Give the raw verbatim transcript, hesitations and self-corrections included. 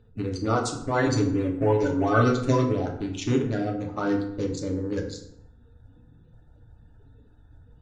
It is not surprising, therefore, that wireless telegraphy should have the highest place on the list.